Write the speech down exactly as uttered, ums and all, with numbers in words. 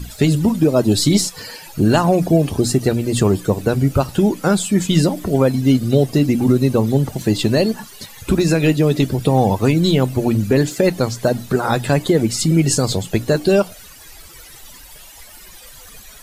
Facebook de Radio six. La rencontre s'est terminée sur le score d'un but partout, insuffisant pour valider une montée des Boulonnais dans le monde professionnel. Tous les ingrédients étaient pourtant réunis hein, pour une belle fête, un stade plein à craquer avec six mille cinq cents spectateurs.